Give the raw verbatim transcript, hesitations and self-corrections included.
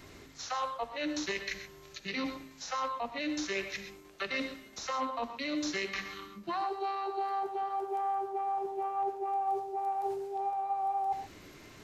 Sound of music. You sound of music. The sound of music. Wow, wow, wow, wow, wow, wow, wow, wow, wow.